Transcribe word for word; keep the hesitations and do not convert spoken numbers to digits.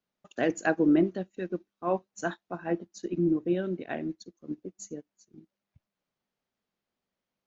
als Argument dafür gebraucht, Sachverhalte zu ignorieren, die einem zu kompliziert sind.